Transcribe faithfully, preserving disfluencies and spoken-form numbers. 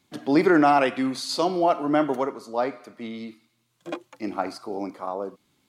Believe it or not, I do somewhat remember what it was like to be in high school and college.